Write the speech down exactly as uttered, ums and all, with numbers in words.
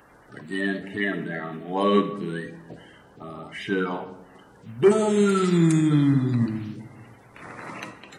Again, cam down, load the uh, shell. Boom!